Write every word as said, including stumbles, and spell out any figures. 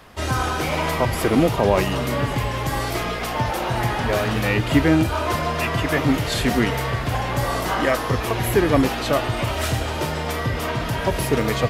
カプセルも可愛い。いやいいね、駅弁、駅弁渋い。いやこれカプセルがめっちゃカプセルめちゃ